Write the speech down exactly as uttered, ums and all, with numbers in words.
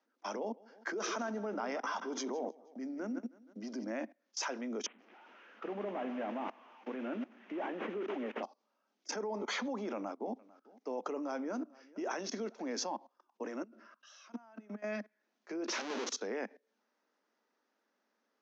바로 그 하나님을 나의 아버지로 믿는 믿음의 삶인 것입니다. 그러므로 말미암아 우리는 이 안식을 통해서 새로운 회복이 일어나고, 또 그런가 하면 이 안식을 통해서 우리는 하나님의 그 자녀로서의